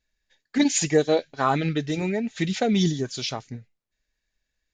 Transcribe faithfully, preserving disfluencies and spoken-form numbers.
günstigere Rahmenbedingungen für die Familie zu schaffen.